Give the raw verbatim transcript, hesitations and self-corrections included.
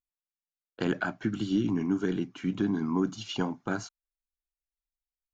Elle a publié une nouvelle étude ne modifiant pas son